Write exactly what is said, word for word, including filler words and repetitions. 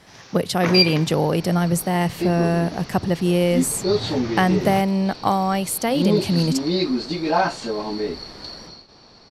which I really enjoyed, and I was there for a couple of years, and then I stayed in community.